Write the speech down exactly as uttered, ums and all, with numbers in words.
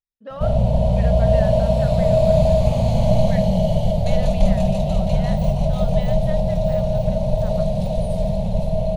Dos, pero no le da tanta peor. Bueno, Pero mira, Vico, mira, no, me da chance para una pregunta más.